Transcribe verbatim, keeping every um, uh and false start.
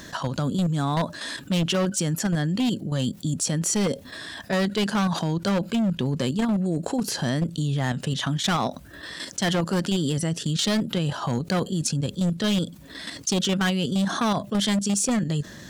猴痘疫苗，每周检测能力为一千次，而对抗猴痘病毒的药物库存依然非常少。加州各地也在提升对猴痘疫情的应对。截至八月一号，洛杉矶县累